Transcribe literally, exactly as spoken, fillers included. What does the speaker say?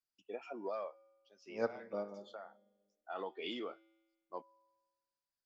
ni siquiera saludaba. Enseguida, o sea, a lo que iba. No